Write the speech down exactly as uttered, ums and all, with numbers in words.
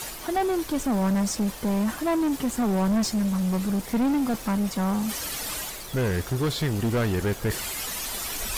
하나님께서 원하실 때 하나님께서 원하시는 방법으로 드리는 것 말이죠. 네, 그것이 우리가 예배 때